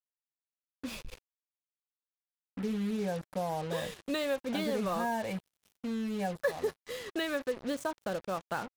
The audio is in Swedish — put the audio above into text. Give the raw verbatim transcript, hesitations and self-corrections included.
Det är helt galet. Nej, men för grejen var... Det här är helt galet. Nej, men för vi satt där och pratade.